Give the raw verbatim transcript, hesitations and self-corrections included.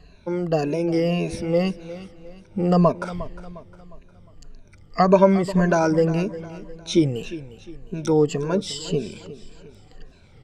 हम डालेंगे इसमें नमक। अब हम इसमें डाल देंगे चीनी, दो चम्मच चीनी।